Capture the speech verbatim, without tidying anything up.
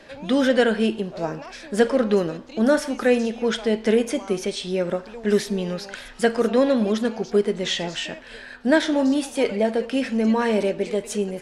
Дуже дорогий імплант. За кордоном. У нас в Україні коштує тридцять тисяч євро, плюс-мінус. За кордоном можна купити дешевше. В нашому місті для таких немає реабілітаційних